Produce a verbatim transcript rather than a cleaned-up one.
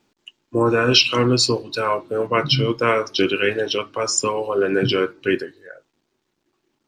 مادرش قبل سقوط هواپیما بچه رو در جلیقه نجات بسته و حالا نجات پیدا کرده.